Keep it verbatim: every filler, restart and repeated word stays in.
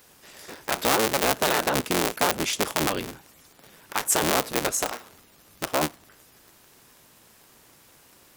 התורה מדברת על האדם כמורכב משני חומרים, עצמות ובשר, נכון?